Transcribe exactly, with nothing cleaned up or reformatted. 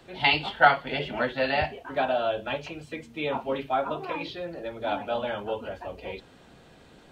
Hank's Crawfish, and where's that at? We got a nineteen sixty and forty-five location, and then we got a Bel Air and Wilcrest location.